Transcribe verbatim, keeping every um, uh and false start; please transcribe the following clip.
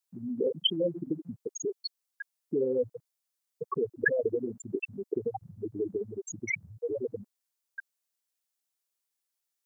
Of course, we have an exhibition.